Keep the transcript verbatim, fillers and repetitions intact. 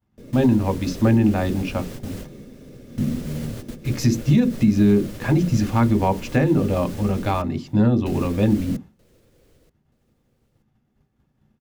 meinen Hobbys, meinen Leidenschaften. Existiert diese, kann ich diese Frage überhaupt stellen oder, oder gar nicht, ne? So, oder wenn, wie?